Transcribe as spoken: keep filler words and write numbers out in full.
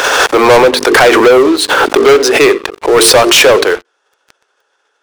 The moment the kite rose, the birds hid or sought shelter.